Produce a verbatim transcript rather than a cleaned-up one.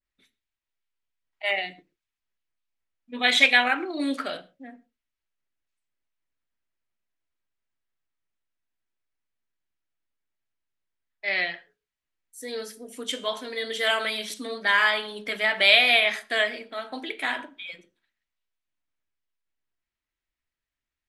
É, não vai chegar lá nunca, né? É. Sim, os- o futebol feminino geralmente não dá em T V aberta, então é complicado mesmo.